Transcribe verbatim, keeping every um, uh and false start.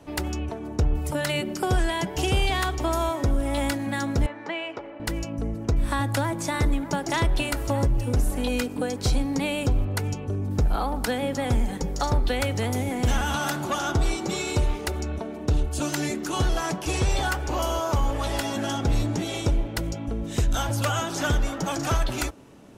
Tulikula kiapo wewe na mimi, hatuachani mpaka kifo tusikwe chini. Oh baby, oh baby, nakuamini. Tulikula kiapo wewe na mimi, hatuachani mpaka kifo.